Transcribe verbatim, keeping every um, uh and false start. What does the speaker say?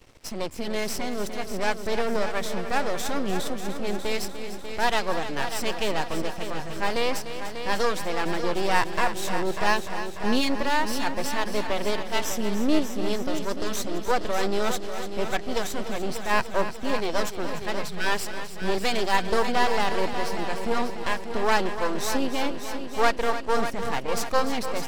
elecciones en nuestra ciudad, pero los resultados son insuficientes para gobernar. Se queda con doce concejales, a dos de la mayoría absoluta, mientras, a pesar de perder casi mil quinientos votos en cuatro años, el Partido Socialista obtiene dos concejales más y el B N G dobla la representación actual, consigue cuatro concejales. Con este